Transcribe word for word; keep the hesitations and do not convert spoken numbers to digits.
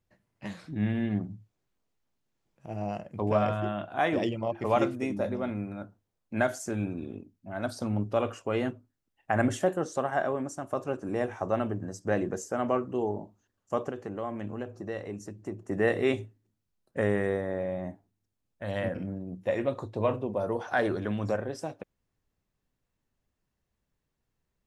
امم. آه انت هو في, في ايوه، اي موقف الحوار ليك في دي ال... تقريبا نفس ال... يعني نفس المنطلق شويه. انا مش فاكر الصراحه قوي مثلا فتره اللي هي الحضانه بالنسبه لي، بس انا برضو فتره اللي هو من اولى ابتدائي لست ابتدائي. آه... آه... م- تقريبا كنت برضو بروح ايوه لمدرسه